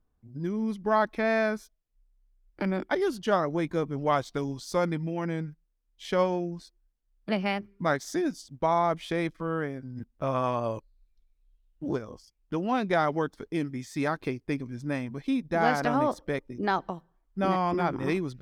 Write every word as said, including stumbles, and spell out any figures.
news broadcasts. And then I used to try to wake up and watch those Sunday morning shows. Mm-hmm. Like since Bob Schaefer and uh, who else? The one guy worked for N B C. I can't think of his name, but he died unexpectedly. No. No, no, not no. He was